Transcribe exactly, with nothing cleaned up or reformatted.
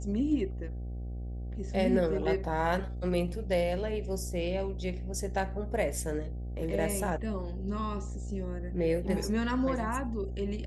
Isso me irrita. Isso É, me irrita. não, ela Ele tá no momento dela e você é o dia que você tá com pressa, né? É é, engraçado. então, nossa senhora. Meu O meu, Deus. meu Mas assim, namorado, ele